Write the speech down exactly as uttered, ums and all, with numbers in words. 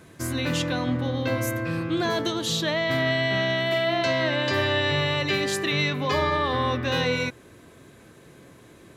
Слишком пуст на душе, лишь тревога.